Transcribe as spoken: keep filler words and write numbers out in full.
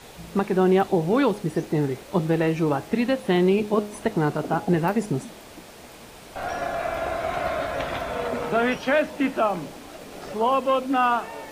Македонија овој осми септември одбележува три децении од стекнатата независност. Да ви честитам, слободна